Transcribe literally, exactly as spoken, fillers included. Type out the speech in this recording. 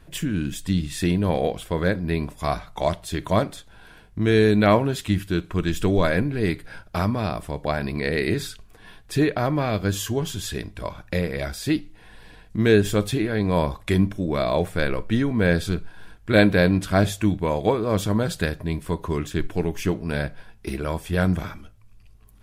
tydes de senere års forvandling fra gråt til grønt med navneskiftet på det store anlæg Amager Forbrænding A S til Amager Ressourcecenter A R C med sortering og genbrug af affald og biomasse, blandt andet træstubber og rødder som erstatning for kul til produktion af el og fjernvarme.